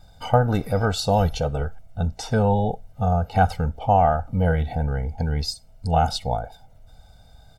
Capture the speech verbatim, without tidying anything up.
hardly ever saw each other until uh, Catherine Parr married Henry, Henry's last wife.